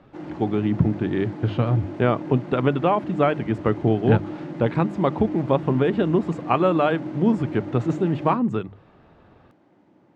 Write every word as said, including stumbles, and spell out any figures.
drogerie punkt de. Ja, ja, und da, wenn du da auf die Seite gehst bei Koro, ja. da kannst du mal gucken, was, von welcher Nuss es allerlei Mousse gibt. Das ist nämlich Wahnsinn.